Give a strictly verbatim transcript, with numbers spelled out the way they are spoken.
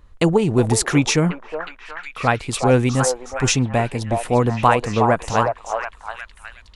"Away with this creature!" cried His Worthiness, pushing back as before the bite of the reptile.